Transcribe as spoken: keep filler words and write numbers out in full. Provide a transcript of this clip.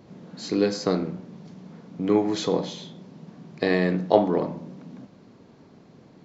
Selsun, Novosource and Omron